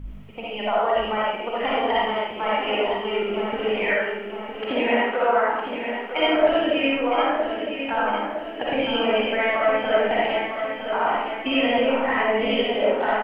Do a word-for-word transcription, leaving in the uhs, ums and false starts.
thinking about what you might, what kind of amendment you might be able to do in here. Can you kind of go over? Can you, and for those of you who are um, officially grant writers, uh, even if you don't have an initiative, uh,